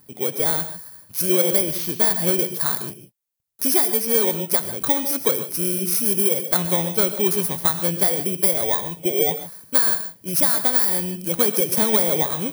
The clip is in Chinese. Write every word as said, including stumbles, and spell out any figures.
国家极为类似，但还有点差异。接下来就是我们讲的空之轨迹系列当中，这个故事所发生在的利贝尔王国。那以下当然也会简称为王